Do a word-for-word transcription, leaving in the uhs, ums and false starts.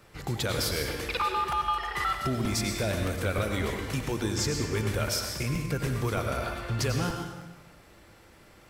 Escucharse. Publicita en nuestra radio y potencia tus ventas en esta temporada. Llama